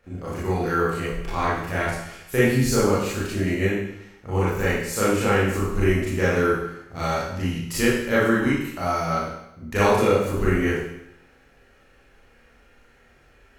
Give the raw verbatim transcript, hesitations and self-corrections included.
of the Golden Arrow Camp podcast. Thank you so much for tuning in. I want to thank Sunshine for putting together uh, the tip every week, uh, Delta for putting it